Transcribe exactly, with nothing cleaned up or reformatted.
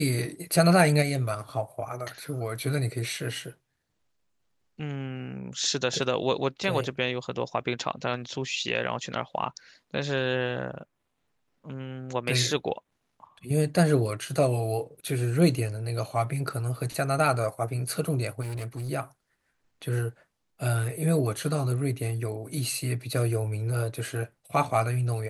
也加拿大应该也蛮好滑的，就我觉得你可以试试。嗯，是的，是的，我我见过这对，边有很多滑冰场，但是你租鞋然后去那儿滑，但是嗯，我没试对，过。因为但是我知道我就是瑞典的那个滑冰可能和加拿大的滑冰侧重点会有点不一样，就是呃，因为我知道的瑞典有一些比较有名的就是花滑的运动员。